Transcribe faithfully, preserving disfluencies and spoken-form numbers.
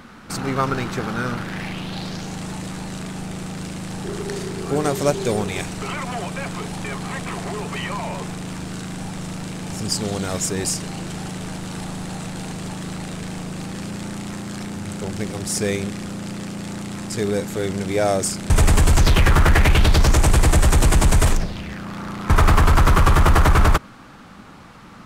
So we're ramming each other now. Going out for that Dornier. Since no one else is. Don't think I'm seen. Too late for even if he has.